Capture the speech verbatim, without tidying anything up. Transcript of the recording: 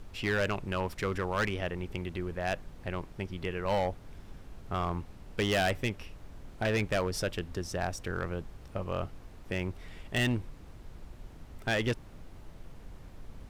Here, I don't know if Joe Girardi had anything to do with that. I don't think he did at all. Um, but yeah, I think I think that was such a disaster of a of a thing. And I guess